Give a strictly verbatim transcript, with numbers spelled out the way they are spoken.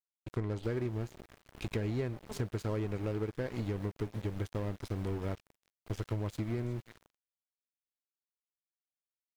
con las lágrimas que caían, se empezaba a llenar la alberca y yo me, yo me estaba empezando a ahogar. O sea, como así bien,